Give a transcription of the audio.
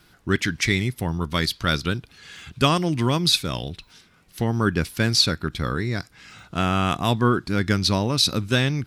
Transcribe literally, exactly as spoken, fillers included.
Richard Cheney, former vice president, Donald Rumsfeld, former defense secretary, uh, Albert uh, Gonzales, uh, then